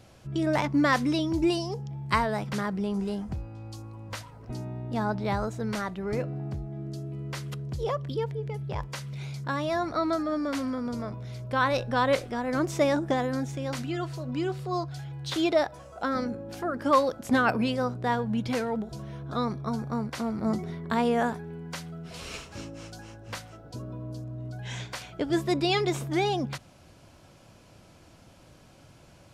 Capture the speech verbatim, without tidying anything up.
You like my bling bling? I like my bling bling. Y'all jealous of my drip? Yep, yep, yep, yep, yep. I am, um, um, um, um, um, um, um. Got it, got it, got it on sale, got it on sale. Beautiful, beautiful cheetah, um, fur coat. It's not real, that would be terrible. Um, um, um, um, um, I, uh... it was the damnedest thing.